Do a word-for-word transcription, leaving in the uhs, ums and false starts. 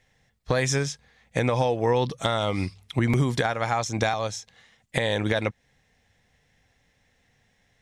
places in the whole world. Um, we moved out of a house in Dallas, and we got an